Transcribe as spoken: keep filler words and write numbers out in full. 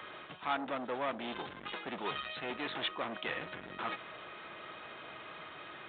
한반도와 미국 그리고 세계 소식과 함께 각